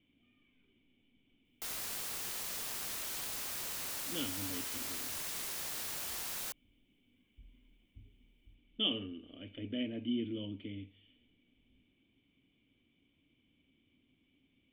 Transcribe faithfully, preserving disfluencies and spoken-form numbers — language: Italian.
那还没finito. No, no, no, e fai bene a dirlo che